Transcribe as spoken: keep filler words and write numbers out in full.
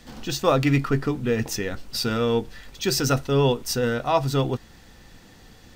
Just thought I'd give you a quick update here. So, just as I thought, uh, Arthur's Oak was